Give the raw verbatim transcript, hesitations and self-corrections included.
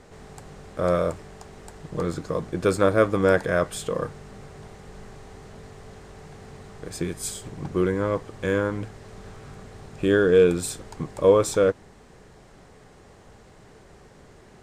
uh, what is it called? It does not have the Mac App Store. I see it's booting up, and here is O S X.